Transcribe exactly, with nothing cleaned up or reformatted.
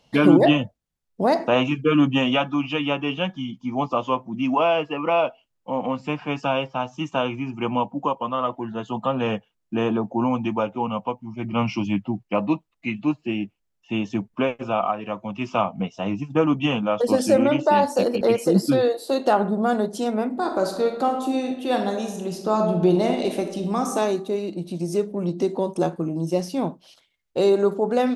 Bel ou Ouais, bien. ouais. Ça existe bel ou bien. Il y a d'autres gens, il y a des gens qui, qui vont s'asseoir pour dire, ouais, c'est vrai, on, on sait faire ça et ça, si ça existe vraiment. Pourquoi pendant la colonisation, quand les, les, les colons ont débarqué, on n'a pas pu faire grand chose et tout. Il y a d'autres qui d'autres se, se, se plaisent à, à raconter ça. Mais ça existe bel ou bien. La Je sais sorcellerie, même c'est pas, c'est c'est- quelque et c'est- chose de... ce, cet argument ne tient même pas parce que quand tu, tu analyses l'histoire du Bénin, effectivement, ça a été utilisé pour lutter contre la colonisation. Et le problème